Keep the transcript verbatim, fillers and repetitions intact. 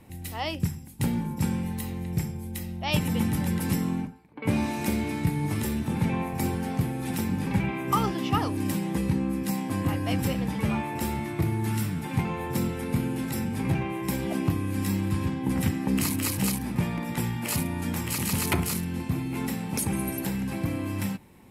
Okay. Baby Benjamin. Oh, there's a child. Right, Baby Benjamin's in the bathroom.